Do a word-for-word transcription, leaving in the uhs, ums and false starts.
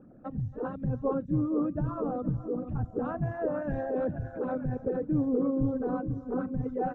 همه وجودم کسنه، همه بدونن همه